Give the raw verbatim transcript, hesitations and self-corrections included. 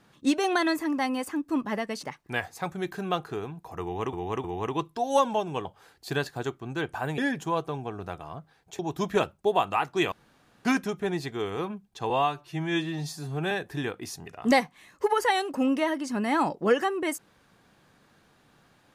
이백만 원 상당의 상품 받아가시다. 네, 상품이 큰 만큼 거르고 거르고 거르고 거르고 또 한 번 걸로 지라시 가족분들 반응이 제일 좋았던 걸로다가 초보 두 편 뽑아놨고요. 그 두 편이 지금 저와 김효진 씨 손에 들려 있습니다. 네, 후보 사연 공개하기 전에요. 월간 베스트